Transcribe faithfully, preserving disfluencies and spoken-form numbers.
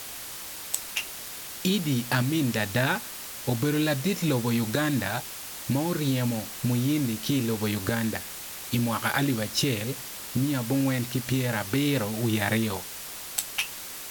Idi Amin Dada obedo ladit lobo Uganda ma oryemo muyindi ki lobo Uganda i mwaka alip acel mia abongwen ki pyera abiro wi aryo.